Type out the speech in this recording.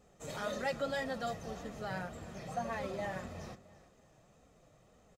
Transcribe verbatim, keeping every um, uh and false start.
Um, regular na daw po siya sa, sa Haya.